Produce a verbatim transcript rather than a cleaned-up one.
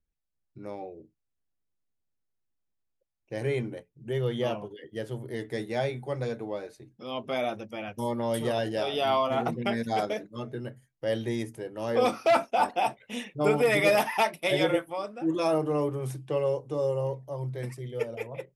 No. Te rinde. Digo ya, No, porque ya, su- eh, que ya y cuándo que tú vas a decir. no, espérate, espérate. No, no, ya, No, ya. ya No ahora. tiene manera, no tiene, perdiste, no hay otra. Tú No, tienes que yo- dejar que yo es que, responda. claro, todos los, todos los- todos los utensilios de la